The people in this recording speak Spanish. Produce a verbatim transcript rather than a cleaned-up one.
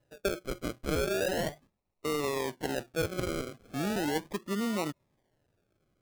Eh, como... Mm, es que tiene una...